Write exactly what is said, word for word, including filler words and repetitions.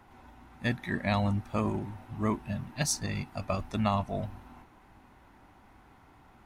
Edgar Allan Poe wrote an essay about the novel.